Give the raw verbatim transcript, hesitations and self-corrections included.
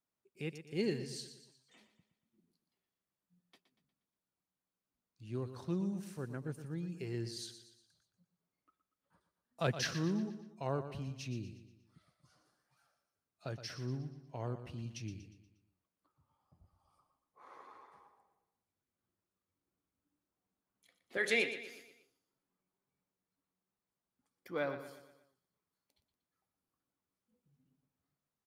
it is your clue for number three is a true R P G. A true R P G. thirteen. twelve.